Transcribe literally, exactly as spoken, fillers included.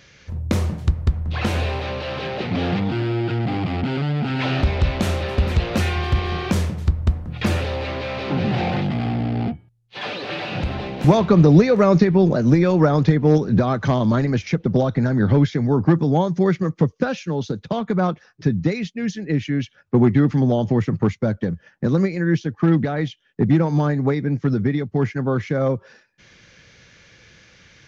Welcome to Leo Roundtable at leo roundtable dot com. My name is Chip the Block, and I'm your host, and we're a group of law enforcement professionals that talk about today's news and issues, but we do it from a law enforcement perspective. And let me introduce the crew, guys, if you don't mind waving for the video portion of our show.